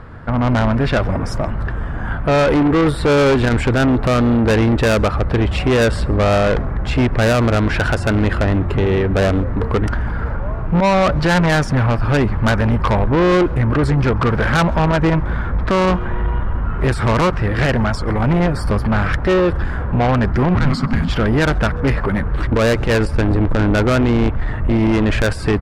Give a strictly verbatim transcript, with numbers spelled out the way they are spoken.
همانان نمایندش افغانستان. امروز جمع شدنتان در اینجا به خاطر چی است و چی پیام را مشخصا میخواین که بیان بکنید؟ ما جمعی از نهادهای مدنی کابل امروز اینجا گرد هم آمدیم تا اظهارات غیر مسئولانه استاد محقق معاون دوم ریاست اجراییه را تقبیح کنیم. با یکی از تنظیم کنندگان این نشست